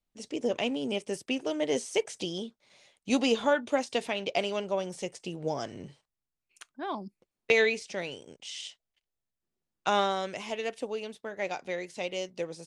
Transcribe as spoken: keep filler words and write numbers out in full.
the speed limit. I mean, if the speed limit is sixty, you'll be hard pressed to find anyone going sixty-one. Oh. Very strange. Um, headed up to Williamsburg, I got very excited. There was a